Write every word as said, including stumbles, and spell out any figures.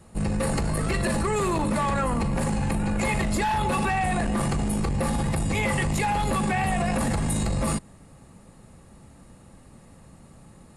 Get the groove going on. In the jungle, baby. In the jungle, baby.